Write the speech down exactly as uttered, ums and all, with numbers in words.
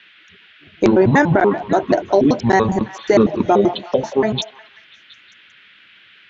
You remember what the old man had said about offering?